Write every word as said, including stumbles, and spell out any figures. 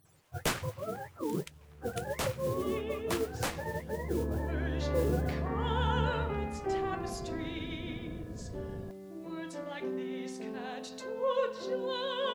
Tapestries, words like these can't touch